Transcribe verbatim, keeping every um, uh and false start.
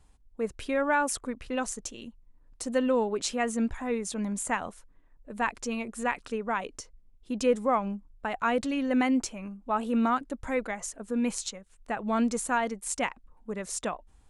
with puerile scrupulosity, to the law which he has imposed on himself of acting exactly right, he did wrong by idly lamenting while he marked the progress of a mischief that one decided step would have stopped.